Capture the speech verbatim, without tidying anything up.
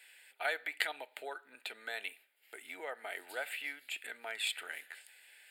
I have become a portent to many, but you are my refuge and my strength.